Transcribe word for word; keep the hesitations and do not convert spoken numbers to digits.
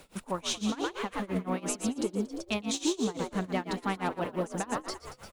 Of course, she might have heard a noise you didn't, and she might have come down to find out what it was about.